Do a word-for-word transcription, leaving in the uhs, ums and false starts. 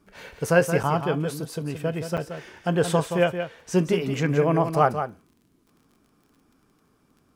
Das heißt, die Hardware müsste ziemlich fertig sein. An der Software sind die Ingenieure noch dran.